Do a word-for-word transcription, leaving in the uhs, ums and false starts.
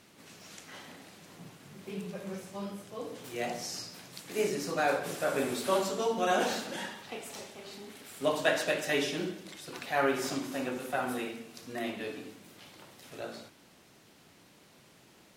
Being responsible. Yes, it is. It's about, it's about being responsible. What else? Expectation. Lots of expectation. Sort of carry something of the family name, don't you? What else?